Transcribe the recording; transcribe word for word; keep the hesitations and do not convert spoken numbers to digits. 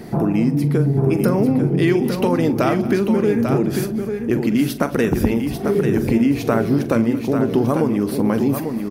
política. Então, eu estou orientado pelos meus leitores. Eu queria estar presente, eu queria estar justamente como o doutor Ramonilson, mas